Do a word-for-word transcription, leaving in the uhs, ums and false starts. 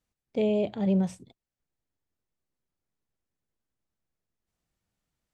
でありますね。